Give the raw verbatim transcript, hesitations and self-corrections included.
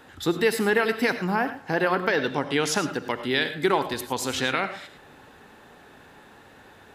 Så det som er realiteten her, her er Arbeiderpartiet og Senterpartiet gratispassasjerer.